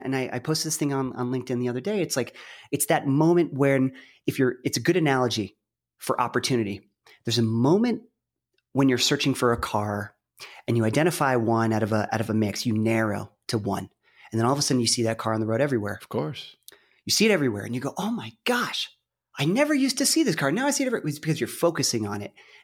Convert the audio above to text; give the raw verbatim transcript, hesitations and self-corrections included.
And I, I posted this thing on, on LinkedIn the other day. It's like, it's that moment when if you're, it's a good analogy for opportunity. There's a moment when you're searching for a car and you identify one out of a, out of a mix, you narrow to one. And then all of a sudden you see that car on the road everywhere. Of course. You see it everywhere and you go, oh my gosh, I never used to see this car. Now I see it everywhere. It's because you're focusing on it